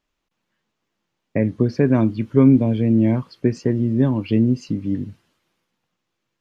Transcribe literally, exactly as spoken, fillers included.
Elle possède un diplôme d'ingénieur spécialisé en génie civil.